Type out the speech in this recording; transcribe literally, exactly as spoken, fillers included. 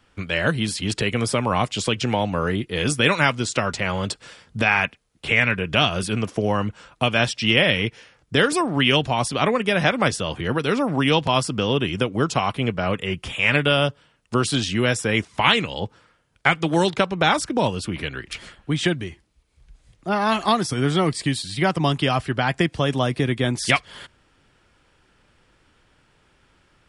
there. He's he's taking the summer off, just like Jamal Murray is. They don't have the star talent that Canada does in the form of S G A. There's a real possibility. I don't want to get ahead of myself here, but there's a real possibility that we're talking about a Canada versus U S A final at the World Cup of Basketball this weekend, Reach. We should be. Uh, honestly, there's no excuses. You got the monkey off your back. They played like it against... Yep.